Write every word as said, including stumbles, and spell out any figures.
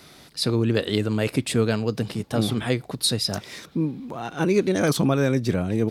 isagoo waliba ciidamada ay ka joogaan wadankii taas maxay ku tusaysaa aniga dhinaca Soomaalida la jira aniga